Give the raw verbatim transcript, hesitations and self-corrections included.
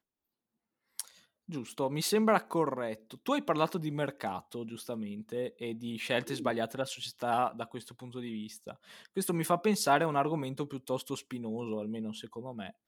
Giusto, mi sembra corretto. Tu hai parlato di mercato, giustamente, e di scelte Sì. sbagliate della società da questo punto di vista. Questo mi fa pensare a un argomento piuttosto spinoso, almeno secondo me.